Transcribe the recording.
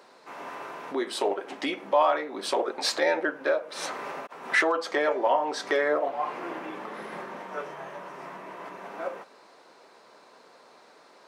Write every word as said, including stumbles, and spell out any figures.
We've sold it in deep body, we've sold it in standard depths, short scale, long scale.